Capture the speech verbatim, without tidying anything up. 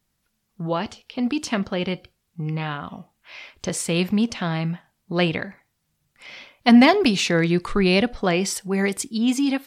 What can be templated now to save me time later? And then be sure you create a place where it's easy to